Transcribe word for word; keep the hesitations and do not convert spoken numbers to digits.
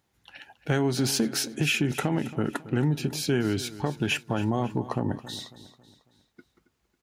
There was a six-issue comic book limited series published by Marvel Comics.